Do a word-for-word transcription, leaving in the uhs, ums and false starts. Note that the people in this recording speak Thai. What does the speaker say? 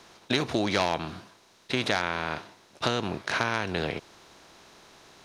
ลิเวอร์พูลยอมที่จะเพิ่มค่าเหนื่อย